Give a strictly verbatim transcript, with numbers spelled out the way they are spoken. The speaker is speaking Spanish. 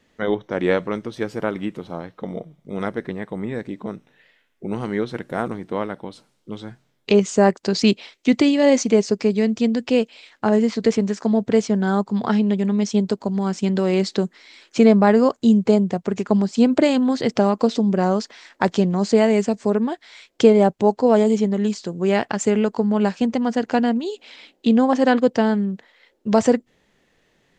Me gustaría de pronto sí hacer alguito, ¿sabes? Como una pequeña comida aquí con unos amigos cercanos y toda la cosa. No sé. Exacto, sí. Yo te iba a decir eso, que yo entiendo que a veces tú te sientes como presionado, como, ay, no, yo no me siento como haciendo esto. Sin embargo, intenta, porque como siempre hemos estado acostumbrados a que no sea de esa forma, que de a poco vayas diciendo, listo, voy a hacerlo como la gente más cercana a mí y no va a ser algo tan, va a ser